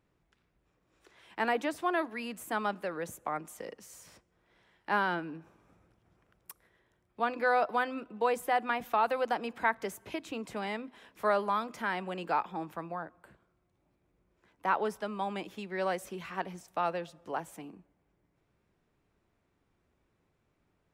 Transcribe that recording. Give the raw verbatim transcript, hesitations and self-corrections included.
And I just want to read some of the responses. Um, one girl, one boy said, my father would let me practice pitching to him for a long time when he got home from work. That was the moment he realized he had his father's blessing.